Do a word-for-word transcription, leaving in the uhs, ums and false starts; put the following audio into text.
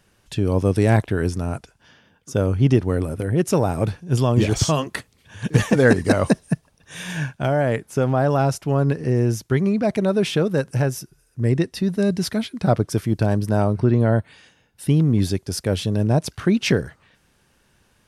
too, although the actor is not. So he did wear leather. It's allowed as long as yes. you're punk. There you go. All right. So my last one is bringing back another show that has made it to the discussion topics a few times now, including our theme music discussion, and that's Preacher.